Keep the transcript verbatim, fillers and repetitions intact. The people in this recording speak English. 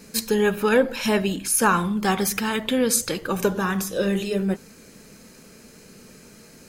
The reverb-heavy sound that is characteristic of the band's earlier material.